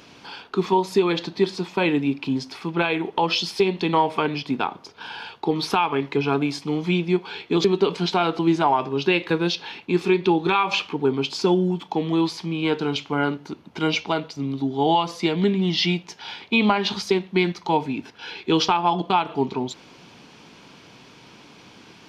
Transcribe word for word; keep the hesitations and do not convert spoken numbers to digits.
que faleceu esta terça-feira, dia quinze de fevereiro, aos sessenta e nove anos de idade. Como sabem, que eu já disse num vídeo, ele esteve afastado da televisão há duas décadas, enfrentou graves problemas de saúde, como leucemia, transplante, transplante de medula óssea, meningite e, mais recentemente, Covid. Ele estava a lutar contra um